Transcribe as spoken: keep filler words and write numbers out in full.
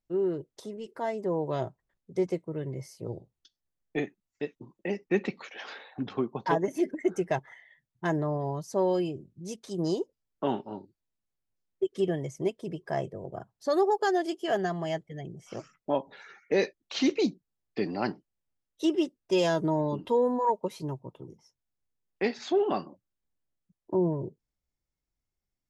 うん、吉備街道が出てくるんですよ。え、え、え、出てくるどういうこあ、と？出てくるっていうか、あの、そういう時期にうんうん。できるんですね、吉備街道が。その他の時期は何もやってないんですよ。あ、え、キビって何？吉備ってあの、うん。トウモロコシのことです。え、そうなの？うん。